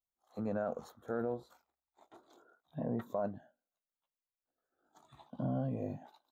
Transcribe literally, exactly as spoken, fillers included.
hanging out with some turtles. That'd be fun. Oh yeah.